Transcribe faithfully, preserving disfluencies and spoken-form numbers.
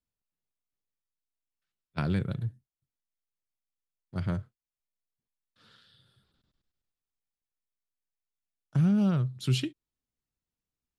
Dale, dale. Ajá. Ah, sushi.